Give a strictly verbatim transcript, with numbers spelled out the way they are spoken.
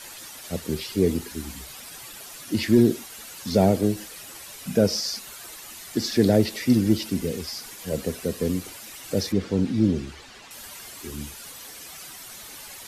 hat mich hergetrieben. Ich will sagen, dass es vielleicht viel wichtiger ist, Herr Doktor Bendt, dass wir von Ihnen, dem